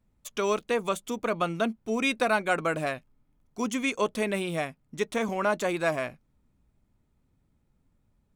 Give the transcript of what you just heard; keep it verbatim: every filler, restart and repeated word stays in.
Store 'ਤੇ ਵਸਤੂ ਪ੍ਰਬੰਧਨ ਪੂਰੀ ਤਰ੍ਹਾਂ ਗੜਬੜ ਹੈ। ਕੁੱਝ ਵੀ ਉੱਥੇ ਨਹੀਂ ਹੈ ਜਿੱਥੇ ਹੋਣਾ ਚਾਹੀਦਾ ਹੈ।